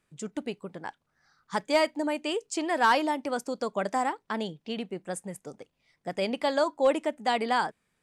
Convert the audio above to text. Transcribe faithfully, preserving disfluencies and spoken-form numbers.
జుట్టు పీక్కుంటున్నారు. హత్యాయత్నమైతే చిన్న రాయి లాంటి వస్తువుతో కొడతారా అని టీడీపీ ప్రశ్నిస్తుంది. గత ఎన్నికల్లో కోడికత్తి దాడిలా